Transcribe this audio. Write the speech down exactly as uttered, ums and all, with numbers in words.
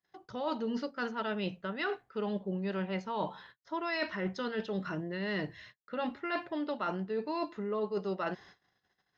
더 능숙한 사람이 있다면 그런 공유를 해서 서로의 발전을 좀 갖는 그런 플랫폼도 만들고 블로그도